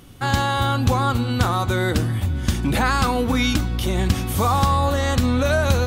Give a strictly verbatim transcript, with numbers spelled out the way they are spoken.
one another and how we can fall in love.